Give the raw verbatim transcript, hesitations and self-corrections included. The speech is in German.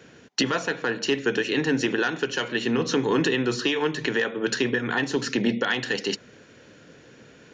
Die Wasserqualität wird durch intensive landwirtschaftliche Nutzung und Industrie- und Gewerbebetriebe im Einzugsgebiet beeinträchtigt.